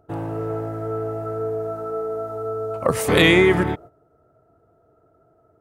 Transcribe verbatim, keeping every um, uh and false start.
Our favorite